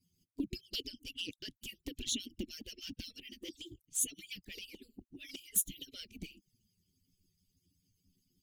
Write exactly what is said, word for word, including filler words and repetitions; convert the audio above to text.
ಕುಟುಂಬದೊಂದಿಗೆ ಅತ್ಯಂತ ಪ್ರಶಾಂತವಾದ ವಾತಾವರಣದಲ್ಲಿ ಸಮಯ ಕಳೆಯಲು ಒಳ್ಳೆಯ ಸ್ಥಳವಾಗಿದೆ.